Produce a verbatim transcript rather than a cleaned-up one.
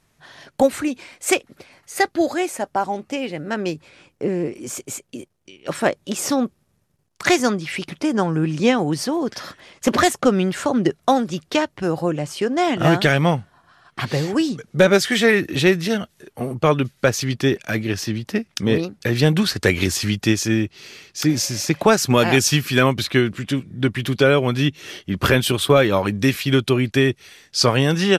conflit. C'est, ça pourrait s'apparenter, j'aime pas, mais euh, c'est, c'est, enfin, ils sont très en difficulté dans le lien aux autres. C'est presque comme une forme de handicap relationnel. Ah, hein. Carrément. Ah ben oui. Ben parce que j'allais, j'allais dire, on parle de passivité, agressivité, mais oui. Elle vient d'où cette agressivité ? C'est, c'est, c'est, c'est quoi ce mot alors, agressif finalement ? Puisque depuis tout, depuis tout à l'heure on dit ils prennent sur soi, alors ils défient l'autorité sans rien dire.